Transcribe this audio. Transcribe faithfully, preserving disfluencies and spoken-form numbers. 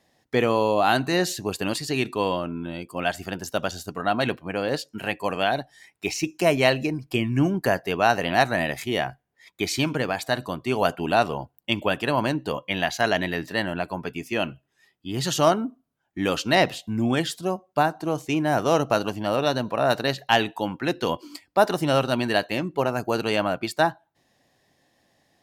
Pero antes, pues tenemos que seguir con, eh, con las diferentes etapas de este programa y lo primero es recordar que sí que hay alguien que nunca te va a drenar la energía, que siempre va a estar contigo a tu lado, en cualquier momento, en la sala, en el entreno, en la competición. Y esos son los N E P S, nuestro patrocinador, patrocinador de la temporada tres al completo, patrocinador también de la temporada cuatro de Llamada a Pista.